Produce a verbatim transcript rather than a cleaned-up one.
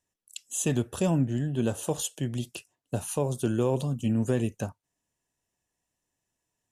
C'est le préambule de la force publique, la force de l'ordre du nouvel État.